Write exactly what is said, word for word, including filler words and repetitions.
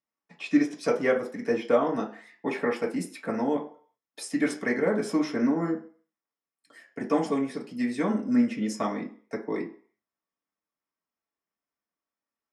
четыреста пятьдесят ярдов, три тачдауна. Очень хорошая статистика, но Стиллерс проиграли. Слушай, ну, при том, что у них все-таки дивизион нынче не самый такой